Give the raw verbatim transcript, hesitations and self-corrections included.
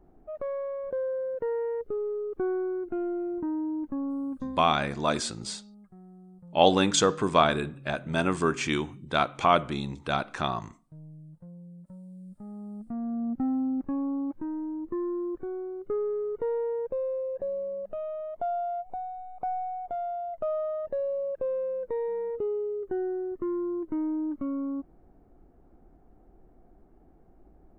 Buy license. All links are provided at men of virtue dot podbean dot com.